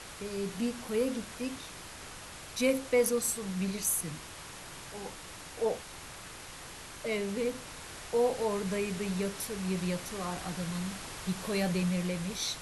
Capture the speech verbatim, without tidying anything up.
e, bir koya gittik. Jeff Bezos'u bilirsin. O, o evet, o oradaydı. Yatı bir yatı var adamın. Bir koya demirlemiş.